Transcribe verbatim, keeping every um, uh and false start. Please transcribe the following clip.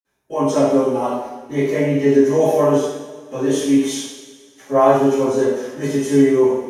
once I've done that, they kindly did the draw for us for this week's prize, which was a literature